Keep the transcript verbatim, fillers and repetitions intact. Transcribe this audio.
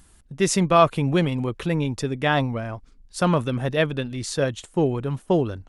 The disembarking women were clinging to the gangrail. Some of them had evidently surged forward and fallen.